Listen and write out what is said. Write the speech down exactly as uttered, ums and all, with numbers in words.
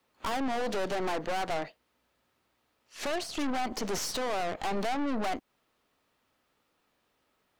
I'm older than my brother. First we went to the store and then we went